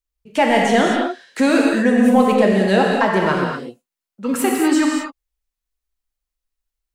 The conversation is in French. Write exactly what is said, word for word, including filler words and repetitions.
canadien que le mouvement des camionneurs a démarré. Donc cette mesure